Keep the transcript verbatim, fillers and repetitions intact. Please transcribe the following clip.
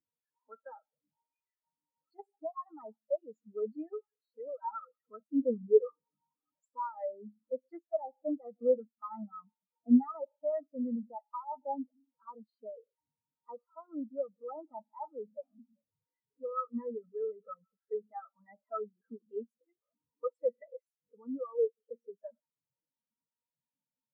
What's up? Just get out of my face, would you? Chill out. What's even you? Sorry, it's just that I think I blew the final, and now my parents are going to get all bent out of shape. I totally drew a blank on everything. Well, now you're really going to freak out when I tell you who aced it. What's your face? The one who always kisses us.